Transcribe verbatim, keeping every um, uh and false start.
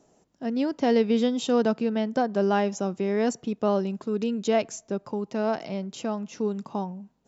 a new television show documented the lives of various people including Jacques De Coutre and Cheong Choong Kong